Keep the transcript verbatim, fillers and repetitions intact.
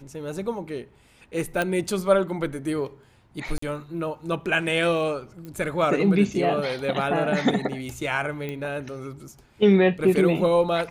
Se me hace como que están hechos para el competitivo. Y pues yo no, no planeo ser jugador competitivo de, de Valorant, ni, ni viciarme, ni nada. Entonces, pues, Invertirme. Prefiero un juego más...